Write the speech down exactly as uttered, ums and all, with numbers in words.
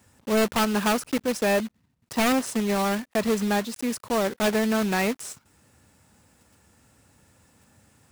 Whereupon the housekeeper said, "Tell us, Señor, at his Majesty's court are there no knights?"